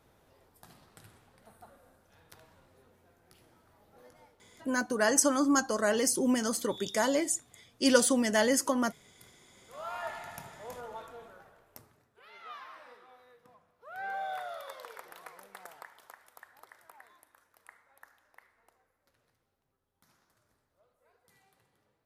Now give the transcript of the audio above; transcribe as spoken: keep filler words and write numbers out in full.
Su hábitat natural son los matorrales húmedos tropicales y los humedales con matorrales.